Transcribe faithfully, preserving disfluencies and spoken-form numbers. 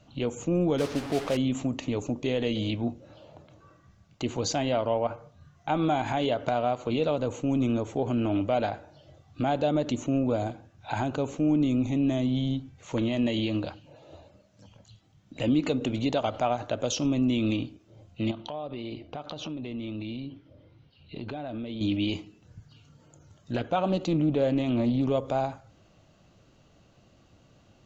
ya fu wala fu ko kayi fu ya fu pere yibu ti fo san ya rawa amma ha ya para fo yela da fu ni nga fo non bala madama ti fu wa hanka fu ni hinna yi fo nyana yinga la mi kam to bijida ka para ta pasuma ningi ni qabe pakasum de ningi gala mayibi la parmetin luda ne nga yiro pa